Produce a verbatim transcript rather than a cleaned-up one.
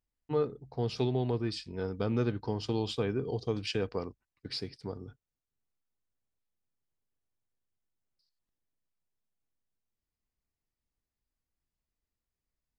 Ama konsolum olmadığı için yani bende de bir konsol olsaydı o tarz bir şey yapardım yüksek ihtimalle.